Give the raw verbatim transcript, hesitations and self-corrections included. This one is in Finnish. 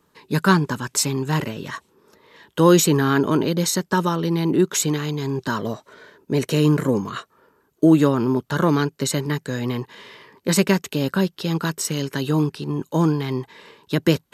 ja kantavat sen värejä. Toisinaan on edessä tavallinen yksinäinen talo, melkein ruma, ujon, mutta romanttisen näköinen, ja se kätkee kaikkien katseelta jonkin onnen ja pettymyksen.